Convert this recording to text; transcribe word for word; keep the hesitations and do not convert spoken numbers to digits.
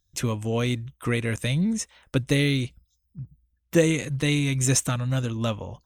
to avoid greater things, but they they they exist on another level.